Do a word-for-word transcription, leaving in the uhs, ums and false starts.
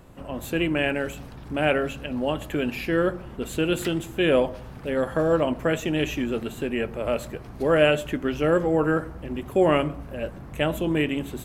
on city manners, matters and wants to ensure the citizens feel they are heard on pressing issues of the city of Pawhuska. Whereas to preserve order and decorum at council meetings, the